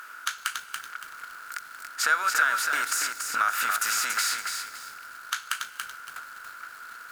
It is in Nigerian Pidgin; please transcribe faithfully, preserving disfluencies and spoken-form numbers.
Seven times eight, now fifty-six.